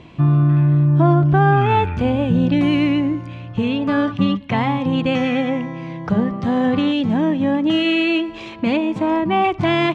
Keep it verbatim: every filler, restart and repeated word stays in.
覚えている日の光で小鳥のように目覚めた